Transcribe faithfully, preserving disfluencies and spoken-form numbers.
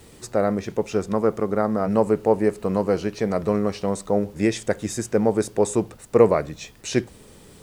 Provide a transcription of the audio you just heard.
Staramy się poprzez nowe programy, a Nowy Powiew to nowe życie na Dolnośląską wieś w taki systemowy sposób wprowadzić. Przy